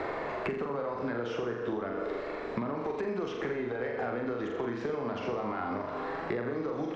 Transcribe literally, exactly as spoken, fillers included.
che troverò nella sua lettura, ma non potendo scrivere, avendo a disposizione una sola mano e avendo avuto